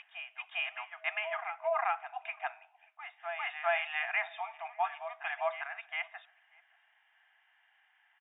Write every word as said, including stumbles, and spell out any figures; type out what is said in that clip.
ti chiedo, ti chiedo, è meglio che corra o che cammini? Questo è il riassunto un po' di tutte le vostre richieste.